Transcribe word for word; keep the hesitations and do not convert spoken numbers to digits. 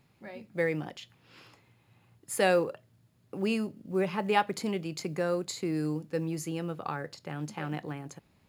right. very much. So we, we had the opportunity to go to the Museum of Art downtown Atlanta.